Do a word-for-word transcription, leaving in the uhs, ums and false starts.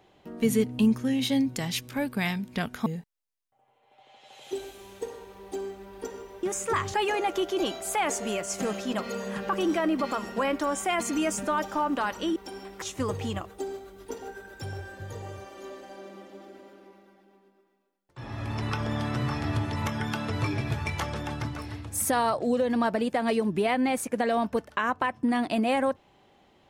Visit inclusion dash program dot com. Slash. Kayo'y nakikinig sa S B S Filipino. Pakinggan niyo pang kwento sa s b s dot com dot a u slash Filipino. Sa ulo ng mga balita ngayong Biyernes, ikadalawamput apat ng Enero,